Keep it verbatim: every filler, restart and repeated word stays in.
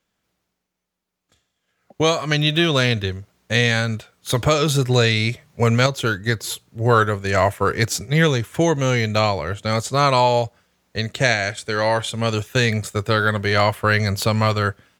Well, I mean, you do land him, and supposedly when Meltzer gets word of the offer, it's nearly four million dollars. Now it's not all in cash. There are some other things that they're going to be offering and some other